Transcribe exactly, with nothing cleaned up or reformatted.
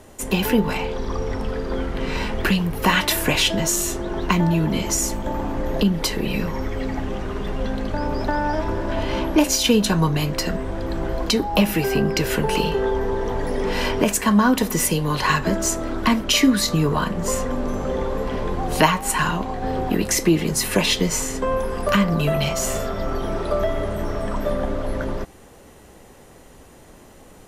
It's everywhere. Bring that freshness and newness into you. Let's change our momentum. Do everything differently. Let's come out of the same old habits and choose new ones. That's how you experience freshness and newness.